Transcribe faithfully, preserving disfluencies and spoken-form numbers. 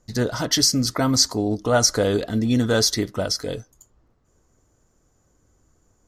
He studied at Hutchesons' Grammar School, Glasgow and the University of Glasgow.